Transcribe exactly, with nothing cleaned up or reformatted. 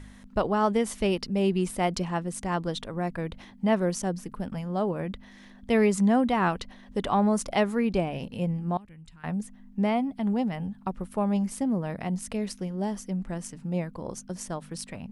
But while this fate may be said to have established a record never subsequently lowered, there is no doubt that almost every day in modern times, men and women are performing similar and scarcely less impressive miracles of self-restraint.